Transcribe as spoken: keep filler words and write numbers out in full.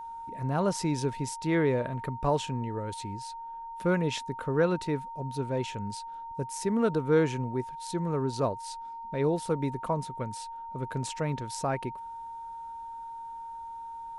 Analyses of hysteria and compulsion neuroses furnish the correlative observations that similar diversion with similar results may also be the consequence of a constraint of psychic